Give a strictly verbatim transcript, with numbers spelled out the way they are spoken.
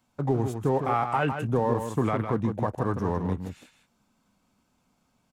agosto a Altdorf sull'arco di quattro giorni.